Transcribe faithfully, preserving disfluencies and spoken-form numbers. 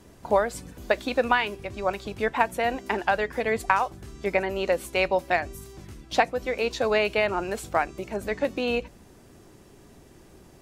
course, but keep in mind, if you want to keep your pets in and other critters out, you're going to need a stable fence. Check with your H O A again on this front, because there could be